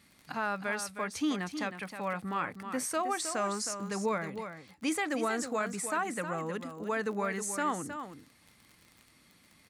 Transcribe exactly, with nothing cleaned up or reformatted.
Uh, verse fourteen of chapter four of Mark. The sower sows the word. These are the ones who are beside the road where the word is sown.